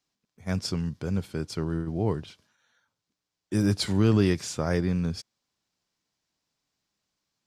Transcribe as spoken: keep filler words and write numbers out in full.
handsome benefits or rewards. It, it's really exciting to